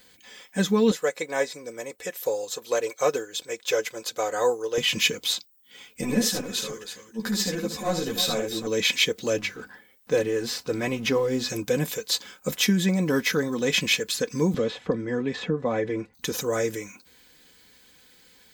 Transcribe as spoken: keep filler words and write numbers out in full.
as well as recognizing the many pitfalls of letting others make judgments about our relationships. In this episode, we'll consider the positive side of the relationship ledger, that is, the many joys and benefits of choosing and nurturing relationships that move us from merely surviving to thriving.